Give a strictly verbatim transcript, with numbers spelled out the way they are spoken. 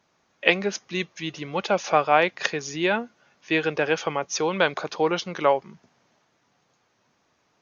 Engels blieb wie die Mutterpfarrei Cressier während der Reformation beim katholischen Glauben.